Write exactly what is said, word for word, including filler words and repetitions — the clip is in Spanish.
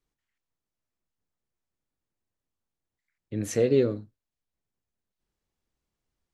¿En serio?